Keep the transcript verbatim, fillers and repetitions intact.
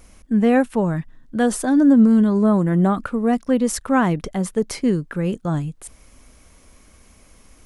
Therefore, the sun and the moon alone are not correctly described as the two great lights.